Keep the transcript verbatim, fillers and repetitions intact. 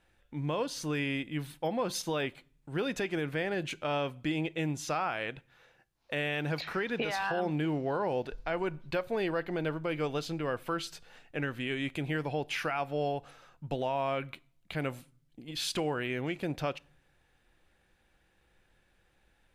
mostly you've almost like really taken advantage of being inside and have created this yeah. whole new world. I would definitely recommend everybody go listen to our first interview. You can hear the whole travel blog kind of story, and we can touch